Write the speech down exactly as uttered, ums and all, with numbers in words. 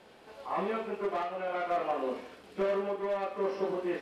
আমিও কিন্তু বাগান এলাকার মানুষ, জন্মদোয়া তোর